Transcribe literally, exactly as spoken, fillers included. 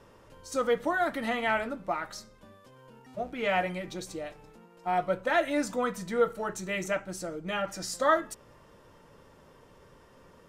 So Vaporeon can hang out in the box. Won't be adding it just yet. Uh, but that is going to do it for today's episode. Now, to start